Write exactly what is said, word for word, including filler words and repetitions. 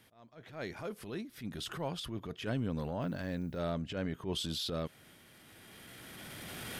Um, okay, hopefully, fingers crossed, we've got Jamie on the line, and um, Jamie, of course, is... Uh